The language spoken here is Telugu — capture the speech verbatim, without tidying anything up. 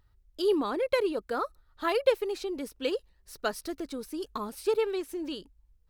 ఈ మానిటర్ యొక్క హై డెఫినిషన్ డిస్ప్లే స్పష్టత చూసి ఆశ్చర్యం వేసింది.